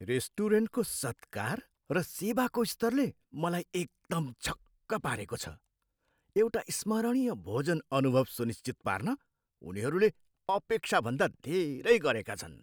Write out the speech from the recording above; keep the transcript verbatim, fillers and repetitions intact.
रेस्टुरेन्टको सत्कार र सेवाको स्तरले मलाई एकदम छक्क पारेको छ। एउटा स्मरणीय भोजन अनुभव सुनिश्चित पार्न उनीहरूले अपेक्षाभन्दा धेरै गरेका छन्।